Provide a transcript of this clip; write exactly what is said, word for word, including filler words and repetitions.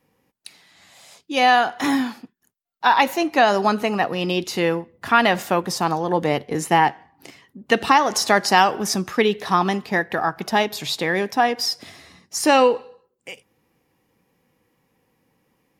Yeah, I I think uh, the one thing that we need to kind of focus on a little bit is that the pilot starts out with some pretty common character archetypes or stereotypes. So